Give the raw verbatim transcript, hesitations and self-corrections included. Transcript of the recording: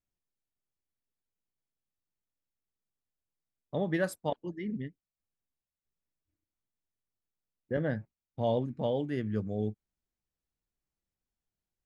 Ama biraz pahalı değil mi? Değil mi? Pahalı pahalı diye biliyorum o.